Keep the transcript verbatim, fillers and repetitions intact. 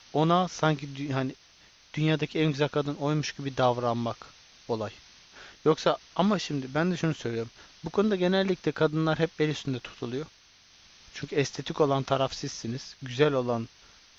Ona sanki dü- hani dünyadaki en güzel kadın oymuş gibi davranmak olay. Yoksa ama şimdi ben de şunu söylüyorum. Bu konuda genellikle kadınlar hep el üstünde tutuluyor. Çünkü estetik olan taraf sizsiniz. Güzel olan